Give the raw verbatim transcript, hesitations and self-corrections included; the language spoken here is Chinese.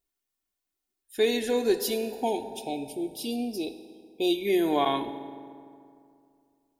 非洲的金矿产出金子被运往